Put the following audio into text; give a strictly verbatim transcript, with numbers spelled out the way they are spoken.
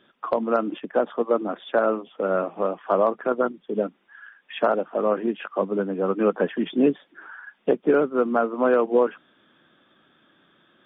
کاملا شکست خوردن، از شهر فرار کردن. فعلا شهر فرار هیچ قابل نگرانی و تشویش نیست. یک تعداد مردمای آبواش